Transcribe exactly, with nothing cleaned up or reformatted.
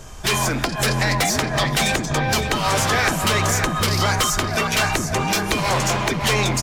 Listen to X, I'm eating the bars, the snakes, the rats, the cats, the dogs, the games.